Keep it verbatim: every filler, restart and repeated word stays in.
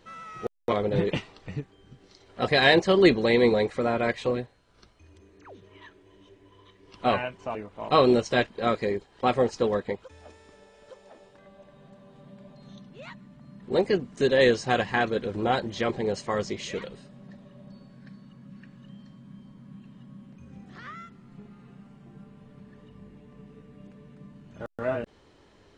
Well, I'm an idiot. Okay, I am totally blaming Link for that, actually. Oh. That's all your fault. Oh, and the stat... Okay, platform's still working. Link today has had a habit of not jumping as far as he should have. Alright.